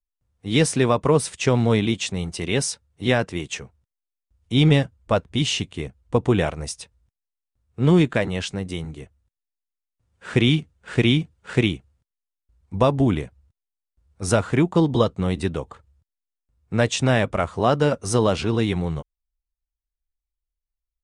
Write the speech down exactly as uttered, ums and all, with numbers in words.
Если вопрос, в чем мой личный интерес, я отвечу. Имя, подписчики, популярность. Ну и, конечно, деньги. Хри, хри, хри. Бабули. Захрюкал блатной дедок. Ночная прохлада заложила ему нос.